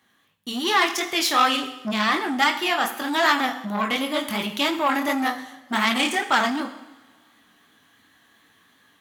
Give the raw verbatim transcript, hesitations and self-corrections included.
ഈ ആഴ്ചത്തെ ഷോയിൽ ഞാൻ ഉണ്ടാക്കിയ വസ്ത്രങ്ങളാണ് മോഡലുകൾ ധരിക്കാൻ പോണതെന്ന് മാനേജർ പറഞ്ഞു.